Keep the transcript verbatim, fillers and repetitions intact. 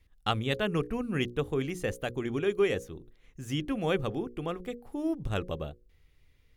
আমি এটা নতুন নৃত্যশৈলী চেষ্টা কৰিবলৈ গৈ আছো যিটো মই ভাবো তোমালোকে খুব ভাল পাবা।